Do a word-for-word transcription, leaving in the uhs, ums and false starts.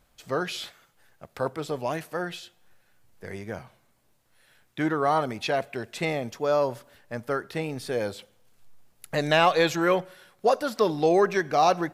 verse, a purpose of life verse, there you go. Deuteronomy chapter ten, twelve, and thirteen says, "And now, Israel, what does the Lord your God require